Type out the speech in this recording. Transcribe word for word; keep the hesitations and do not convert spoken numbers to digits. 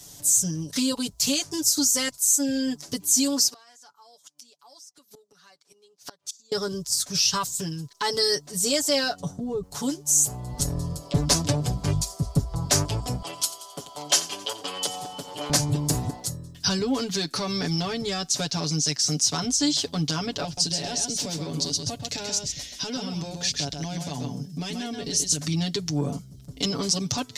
Prioritäten zu setzen, beziehungsweise auch die Ausgewogenheit in den Quartieren zu schaffen. Eine sehr, sehr hohe Kunst. Hallo und willkommen im neuen Jahr zweitausendsechsundzwanzig und damit auch zu der ersten Folge unseres Podcasts Hallo Hamburg, Stadt neu bauen. Mein Name ist Sabine de Boer. In unserem Podcast